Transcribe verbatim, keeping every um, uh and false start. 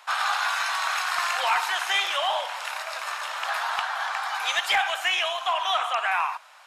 我是 C E O， 你们见过 C E O 倒垃圾的呀？